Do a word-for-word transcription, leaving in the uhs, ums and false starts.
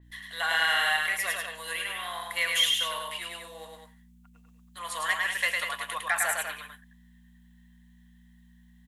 La, che ne so, il pomodorino che è uscito più, non lo so, non è perfetto, ma che tu a casa ti